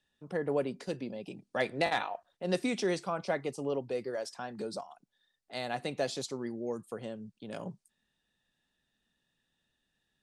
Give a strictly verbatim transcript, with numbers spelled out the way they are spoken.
compared to what he could be making right now. In the future, his contract gets a little bigger as time goes on. And I think that's just a reward for him, you know,